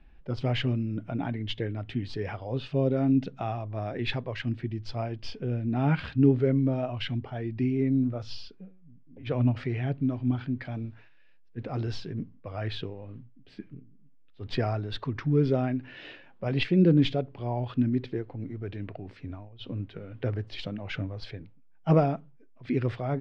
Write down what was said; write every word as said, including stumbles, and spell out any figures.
Das war schon an einigen Stellen natürlich sehr herausfordernd, aber ich habe auch schon für die Zeit äh, nach November auch schon ein paar Ideen, was ich auch noch für Herten noch machen kann. Es wird alles im Bereich so Soziales, Kultur sein, weil ich finde, eine Stadt braucht eine Mitwirkung über den Beruf hinaus und äh, da wird sich dann auch schon was finden. Aber auf Ihre Frage